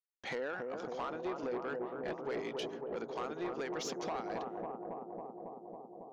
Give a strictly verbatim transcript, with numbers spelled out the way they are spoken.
pair of the quantity of labor and wage, where the quantity of labor supplied